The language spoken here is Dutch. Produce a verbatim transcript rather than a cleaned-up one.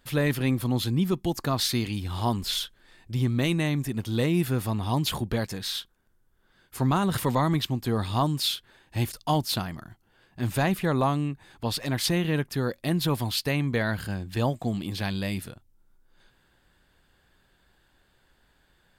aflevering van onze nieuwe podcastserie Hans, die je meeneemt in het leven van Hans Goubertus. Voormalig verwarmingsmonteur Hans heeft Alzheimer en vijf jaar lang was N R C-redacteur Enzo van Steenbergen welkom in zijn leven.